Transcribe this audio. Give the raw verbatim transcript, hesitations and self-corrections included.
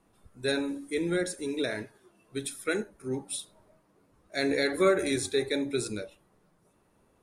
then invades England with French troops, and Edward is taken prisoner.